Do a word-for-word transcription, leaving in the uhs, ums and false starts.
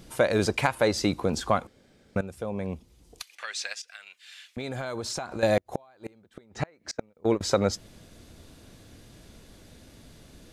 It was a cafe sequence quite in the filming process, and me and her were sat there quietly in between takes, and all of a sudden